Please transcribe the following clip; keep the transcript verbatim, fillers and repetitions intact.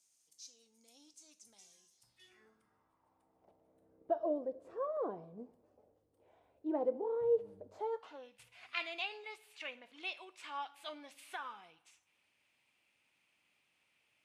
You needed me. But all the time, you had a wife, two kids, and an endless stream of little tarts on the side.